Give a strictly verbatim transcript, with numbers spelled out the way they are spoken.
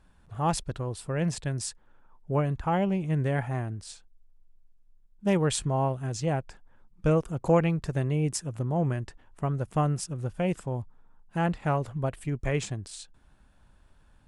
Hospitals, for instance, were entirely in their hands. They were small as yet, built according to the needs of the moment from the funds of the faithful, and held but few patients.